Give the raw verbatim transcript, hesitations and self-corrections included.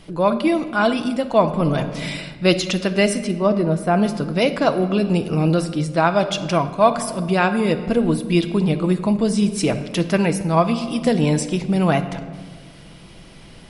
Gogijom, ali i da komponuje. Već četrdesetih godina osamnaestog veka ugledni londonski izdavač John Cox objavio je prvu zbirku njegovih kompozicija, četrnaest novih italijanskih menueta.